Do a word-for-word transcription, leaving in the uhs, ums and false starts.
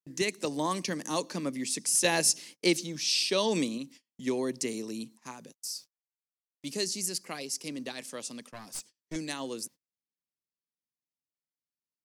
predict the long-term outcome of your success if you show me your daily habits. Because Jesus Christ came and died for us on the cross, who now lives?